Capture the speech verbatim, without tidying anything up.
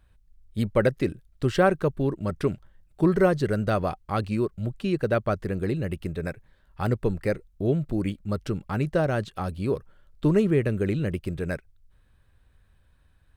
இப்படத்தில் துஷார் கபூர் மற்றும் குல்ராஜ் ரந்தாவா ஆகியோர் முக்கிய கதாபாத்திரங்களில் நடிக்கின்றனர், அனுபம் கெர், ஓம் பூரி மற்றும் அனிதா ராஜ் ஆகியோர் துணை வேடங்களில் நடிக்கின்றனர்.